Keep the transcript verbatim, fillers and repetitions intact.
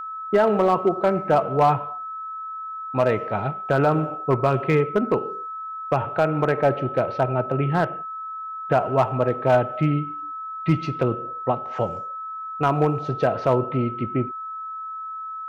yang melakukan dakwah mereka dalam berbagai bentuk. Bahkan mereka juga sangat terlihat dakwah mereka di digital platform. Namun sejak Saudi dipimpin